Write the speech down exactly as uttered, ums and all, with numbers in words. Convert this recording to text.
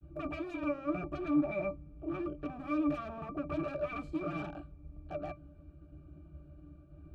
กูก็ไม่รู้กูไม่บอกกูเป็นเพื่อนกันแล้วกูก็เลยเออเชื่อแบบ